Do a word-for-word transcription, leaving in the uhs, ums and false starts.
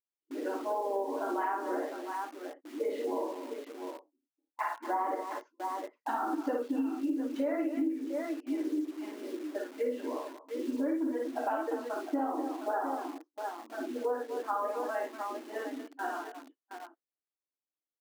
is a whole elaborate, elaborate visual, visual apparatus. Um, so he, he was very, very in, in the visual. He learned this, about this from film as well. Well, he worked with Hollywood, uh, uh,